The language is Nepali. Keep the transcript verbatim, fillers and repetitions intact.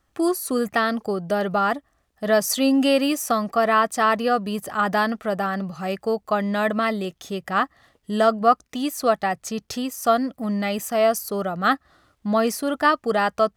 टिपू सुल्तानको दरबार र शृङ्गेरी शङ्कराचार्यबिच आदानप्रदान भएको कन्नडमा लेखिएका लगभग तिसवटा चिट्ठी सन् उन्नाइस सय सोह्रमा मैसुरका पुरातत्त्व